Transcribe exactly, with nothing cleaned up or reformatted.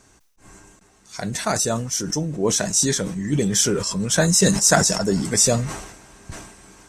韩岔乡是中国陕西省榆林市衡山县下辖的一个乡。